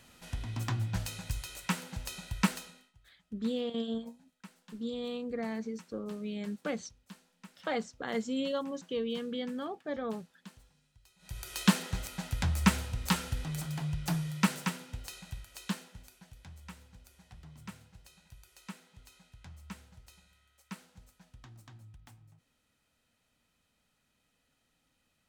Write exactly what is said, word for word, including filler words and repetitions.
Bien, bien, gracias, todo bien. Pues, pues, así digamos que bien, bien no, pero